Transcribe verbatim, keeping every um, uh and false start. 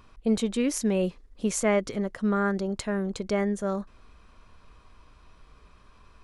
"Introduce me," he said in a commanding tone to Denzel.